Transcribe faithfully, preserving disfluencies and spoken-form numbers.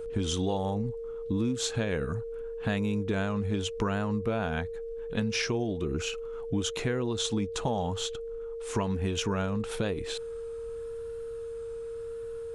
his long, loose hair hanging down his brown back and shoulders was carelessly tossed from his round face.